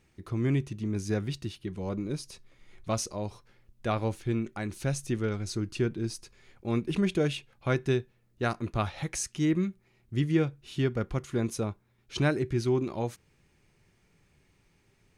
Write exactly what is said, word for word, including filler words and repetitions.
Eine Community, die mir sehr wichtig geworden ist, was auch daraufhin ein Festival resultiert ist. Und ich möchte euch heute ja ein paar Hacks geben, wie wir hier bei Podfluencer schnell Episoden auf